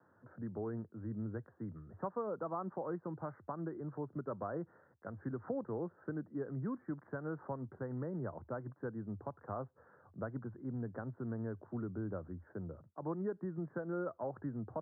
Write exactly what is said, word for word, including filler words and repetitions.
für die Boeing sieben sechs sieben. Ich hoffe, da waren für euch so ein paar spannende Infos mit dabei. Ganz viele Fotos findet ihr im YouTube-Channel von Plane Mania. Auch da gibt es ja diesen Podcast. Und da gibt es eben eine ganze Menge coole Bilder, wie ich finde. Abonniert diesen Channel, auch diesen Podcast.